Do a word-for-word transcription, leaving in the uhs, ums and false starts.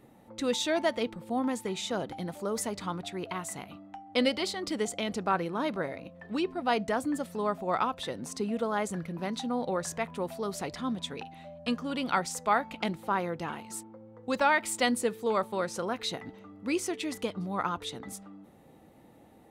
to assure that they perform as they should in a flow cytometry assay. In addition to this antibody library, we provide dozens of fluorophore options to utilize in conventional or spectral flow cytometry, including our Spark and Fire dyes. With our extensive fluorophore selection, researchers get more options,